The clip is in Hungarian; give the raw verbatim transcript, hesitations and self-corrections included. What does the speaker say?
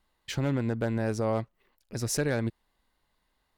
és ha nem lenne benne ez a, ez a szerelmi